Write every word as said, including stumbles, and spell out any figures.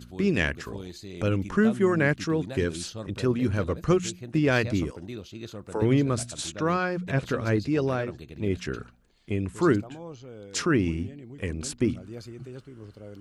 Be natural, but improve your natural gifts until you have approached the ideal. For we must strive after idealized nature in fruit, tree, and speech.